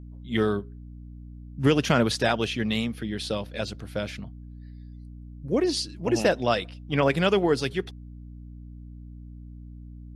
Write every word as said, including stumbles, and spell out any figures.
you're really trying to establish your name for yourself as a professional. What is what is that like? You know, like in other words, like you're